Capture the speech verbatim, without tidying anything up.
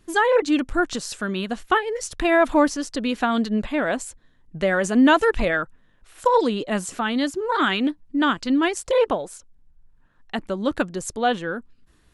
desired you to purchase for me the finest pair of horses to be found in Paris. There is another pair, fully as fine as mine, not in my stables." At the look of displeasure,